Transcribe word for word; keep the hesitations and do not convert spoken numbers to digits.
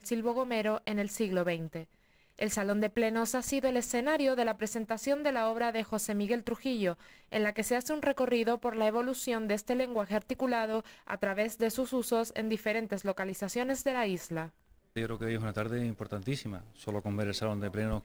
Silvo Gomero en el siglo veinte. El Salón de Plenos ha sido el escenario de la presentación de la obra de José Miguel Trujillo, en la que se hace un recorrido por la evolución de este lenguaje articulado a través de sus usos en diferentes localizaciones de la isla. Yo creo que hoy es una tarde importantísima. Solo con ver el Salón de Plenos